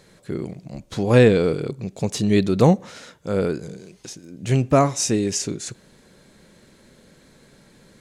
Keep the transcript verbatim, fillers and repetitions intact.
qu'on pourrait euh, continuer dedans. Euh, d'une part, c'est ce, ce